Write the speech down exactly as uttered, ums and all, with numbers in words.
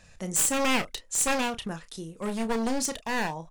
Then sell out, sell out, Marquis, or you will lose it all.